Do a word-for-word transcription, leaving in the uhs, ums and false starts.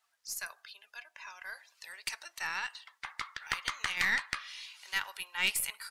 So peanut butter powder, third a cup of that, right in there, and that will be nice and